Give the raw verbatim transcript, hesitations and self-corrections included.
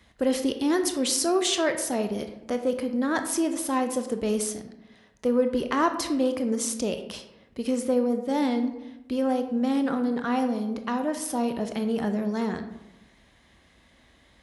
But if the ants were so short-sighted that they could not see the sides of the basin, they would be apt to make a mistake, because they would then be like men on an island out of sight of any other land.